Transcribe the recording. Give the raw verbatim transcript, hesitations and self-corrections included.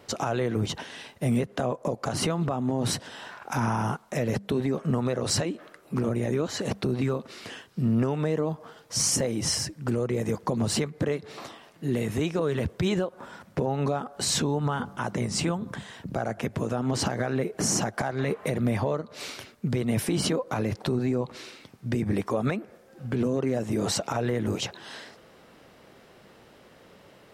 Aleluya. En esta ocasión vamos a el estudio número seis. Gloria a Dios. Estudio número seis. Gloria a Dios. Como siempre les digo y les pido, ponga suma atención para que podamos sacarle, sacarle el mejor beneficio al estudio bíblico. Amén. Gloria a Dios. Aleluya.